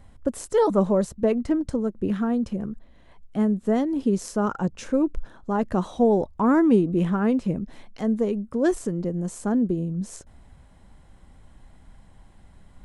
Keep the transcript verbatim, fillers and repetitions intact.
But still the horse begged him to look behind him, and then he saw a troop like a whole army behind him, and they glistened in the sunbeams.